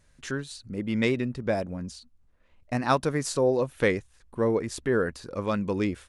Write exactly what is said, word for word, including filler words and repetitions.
natures may be made into bad ones, and out of a soul of faith grow a spirit of unbelief.